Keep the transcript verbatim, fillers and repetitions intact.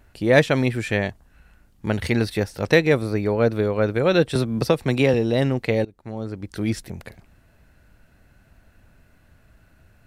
כי יש שם מישהו שמנחיל איזושהי אסטרטגיה, וזה יורד ויורד ויורד, שזה בסוף מגיע אלינו כאלה, כמו איזה ביצועיסטים כאלה.